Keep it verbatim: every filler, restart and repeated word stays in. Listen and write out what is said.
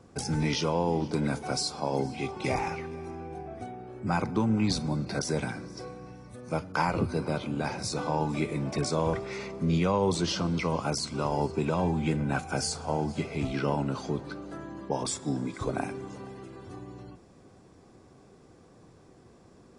از نژاد نفسهای گرم. مردم نیز منتظرند و غرق در لحظه های انتظار نیازشان را از لابلای نفسهای حیران خود بازگو می کنند.